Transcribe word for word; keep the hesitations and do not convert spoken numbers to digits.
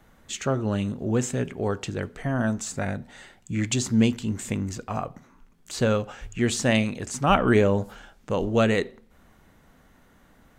struggling with it, or to their parents that you're just making things up. So you're saying it's not real, but what it